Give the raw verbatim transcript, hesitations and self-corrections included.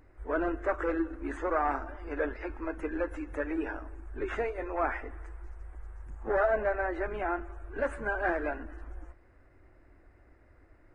وننتقل بسرعة إلى الحكمة التي تليها لشيء واحد، هو أننا جميعا لسنا أهلا